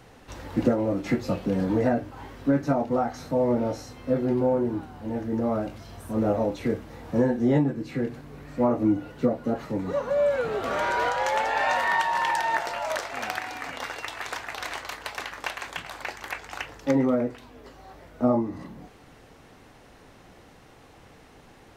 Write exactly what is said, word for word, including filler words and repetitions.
We've done a lot of trips up there, and we had red-tailed blacks following us every morning and every night on that whole trip. And then at the end of the trip, one of them dropped that for me. Anyway, um,